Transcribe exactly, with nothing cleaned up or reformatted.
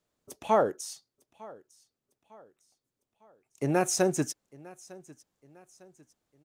parts. Parts. Parts. Parts. In that sense, it's in that sense, it's in that sense, it's in